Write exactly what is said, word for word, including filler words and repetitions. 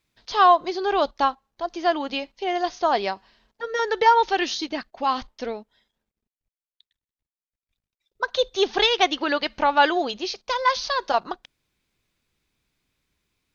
Ciao, mi sono rotta. Tanti saluti. Fine della storia. Non, non dobbiamo fare uscite a quattro. Ma che ti frega di quello che prova lui? Ti, ti ha lasciato. Ma